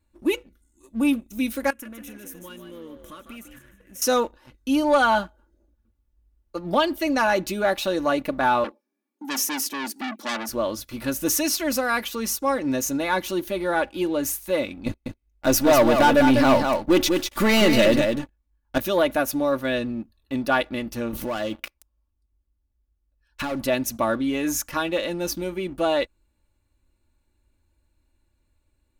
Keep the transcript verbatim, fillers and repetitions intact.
We we we forgot to mention this one little plot piece. So Hila, one thing that I do actually like about the sisters' B plot as well is because the sisters are actually smart in this, and they actually figure out Hila's thing as well, as well without, without any help. help. Which, which granted, granted, I feel like that's more of an indictment of like how dense Barbie is, kind of in this movie, but